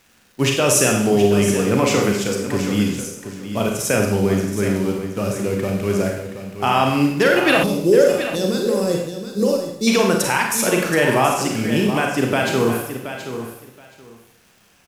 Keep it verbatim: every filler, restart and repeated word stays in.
which does sound more legally. I'm not sure if it's just because it is, but it sounds more legal with Dice the Go-Kart and Toys Act. Um, they're in a bit of war. Now, Matt and I, not big on the tax. I did creative arts at uni. Matt did a bachelor of